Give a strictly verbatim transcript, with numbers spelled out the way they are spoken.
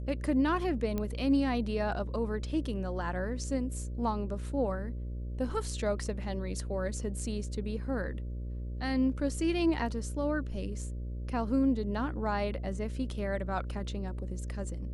It could not have been with any idea of overtaking the latter, since, long before, the hoof-strokes of Henry's horse had ceased to be heard, and, proceeding at a slower pace, Calhoun did not ride as if he cared about catching up with his cousin.